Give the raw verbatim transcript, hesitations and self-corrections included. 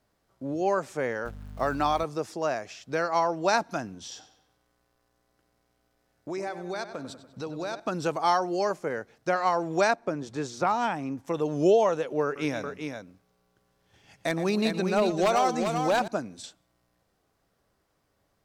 warfare are not of the flesh. There are weapons. We have weapons, the weapons of our warfare. There are weapons designed for the war that we're in. And we need to know, what are these weapons?